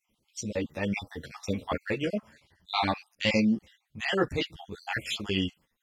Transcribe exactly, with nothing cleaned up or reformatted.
So they, they make their content quite regular. Um, and there are people that actually